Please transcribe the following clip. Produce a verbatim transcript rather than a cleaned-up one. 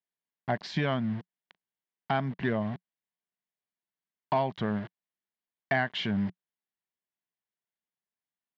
acción, amplio, alter, action.